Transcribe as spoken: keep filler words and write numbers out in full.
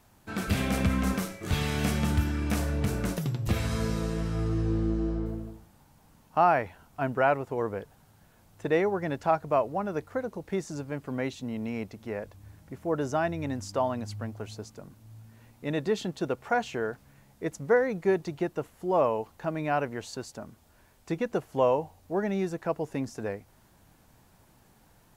Hi, I'm Brad with Orbit. Today we're going to talk about one of the critical pieces of information you need to get before designing and installing a sprinkler system. In addition to the pressure, it's very good to get the flow coming out of your system. To get the flow, we're going to use a couple things today.